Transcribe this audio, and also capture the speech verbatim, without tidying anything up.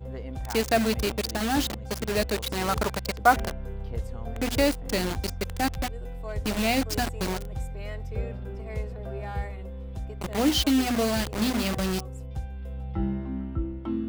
Все события и персонажи, сосредоточенные вокруг этих фактов, включая сцену из спектакля, являются вымыслом. Больше не было ни неба, ни